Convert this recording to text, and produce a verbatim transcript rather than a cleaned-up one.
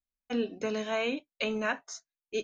Del Rey, Einat et